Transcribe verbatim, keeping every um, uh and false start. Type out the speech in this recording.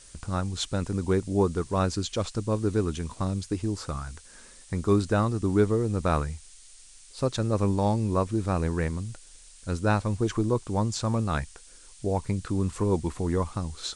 The time was spent in the great wood that rises just above the village and climbs the hillside, and goes down to the river in the valley. Such another long, lovely valley, Raymond, as that on which we looked one summer night, walking to and fro before your house.